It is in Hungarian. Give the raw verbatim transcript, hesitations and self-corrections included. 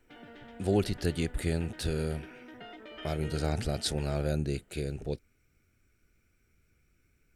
Volt itt egyébként, mármint az átlátszónál vendégként,